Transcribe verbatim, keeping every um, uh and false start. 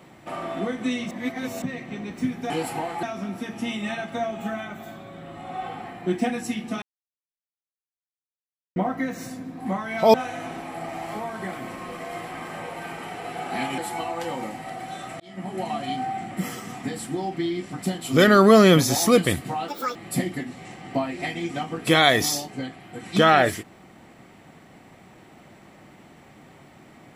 With the fifth pick in the two thousand fifteen N F L Draft, the Tennessee Titans, Marcus Mariota, oh. Oregon. And it's Mariota in Hawaii. This will be potentially Leonard Williams is slipping. Taken by any number two guys, guys.